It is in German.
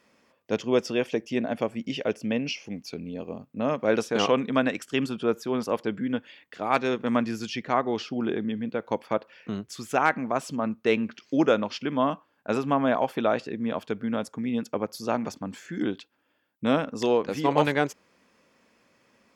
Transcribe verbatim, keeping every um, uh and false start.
darüber zu reflektieren, einfach wie ich als Mensch funktioniere, ne? Weil das ja, ja schon immer eine Extremsituation ist auf der Bühne, gerade wenn man diese Chicago-Schule irgendwie im Hinterkopf hat, mhm. zu sagen, was man denkt oder noch schlimmer, also das machen wir ja auch vielleicht irgendwie auf der Bühne als Comedians, aber zu sagen, was man fühlt, ne? So, das ist nochmal eine ganz